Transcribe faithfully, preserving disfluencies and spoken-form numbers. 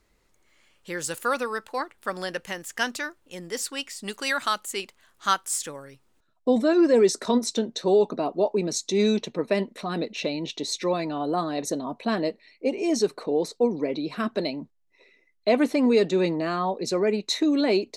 Here's a further report from Linda Pence-Gunter in this week's Nuclear Hot Seat Hot Story. Although there is constant talk about what we must do to prevent climate change destroying our lives and our planet, it is, of course, already happening. Everything we are doing now is already too late